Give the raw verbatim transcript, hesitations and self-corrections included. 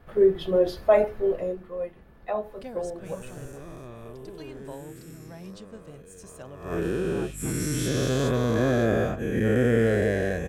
Krug's most faithful android, Alpha Thorn Watchman. Actively involved in a range of events to celebrate Pride Month.